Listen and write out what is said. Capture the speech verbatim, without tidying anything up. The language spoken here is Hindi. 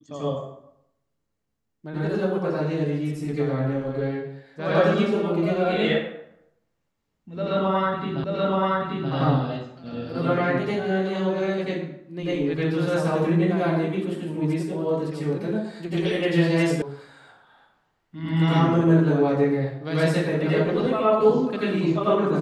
अच्छा मैंने तो सबको पता नहीं अरिजीत सिंह के गाने हो गए अरिजीत सिंह के गाने मतलब रोमांटिक रोमांटिक हाँ रोमांटिक गाने हो गए कि नहीं फिर दूसरा साउथ इंडियन गाने भी कुछ कुछ मूवीज के बहुत अच्छे होते हैं ना जो एनर्जाइज काम में मन लगवा देंगे वैसे टाइप के आपको तो आप तो करिए